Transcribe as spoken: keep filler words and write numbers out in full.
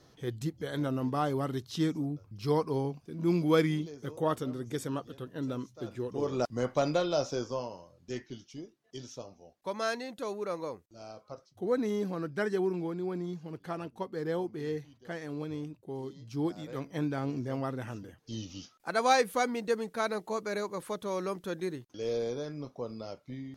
heddiɓɓe endam no mbawi warde ceeɗu jooɗo ndungu wari ɓe kota nder guese maɓɓe to endam ɓe jooɗo. Mais pendant la saison des cultures ils s'en vont. Komani to wuro ngon ko woni hono darje wuro ngo ni woni hono kanankoɓe rewɓe kay en woni ko jooɗi ɗon endan nden warde hande. Aɗa wawi famminde min kanankoɓe rewɓe foto lomtodiri. Les reines qu'on a pu